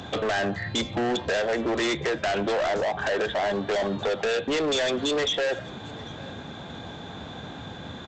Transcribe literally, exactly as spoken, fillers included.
منفی بود، در واقع دوره‌ای که دندو الان خیرش انجام داده. یه میانگینشه